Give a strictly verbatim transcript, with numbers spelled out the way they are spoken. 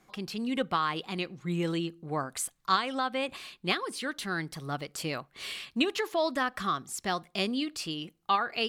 continue to buy, and it really works. I love it. Now it's your turn to love it too. Nutrafol dot com, spelled N U T R A